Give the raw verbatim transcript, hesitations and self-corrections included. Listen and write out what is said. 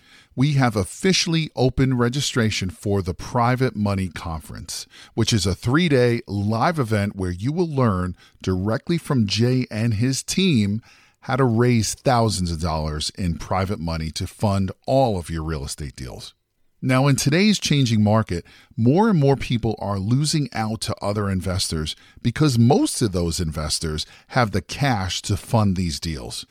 We have officially opened registration for the Private Money Conference, which is a three-day live event where you will learn directly from Jay and his team how to raise thousands of dollars in private money to fund all of your real estate deals. Now, in today's changing market, more and more people are losing out to other investors because most of those investors have the cash to fund these deals.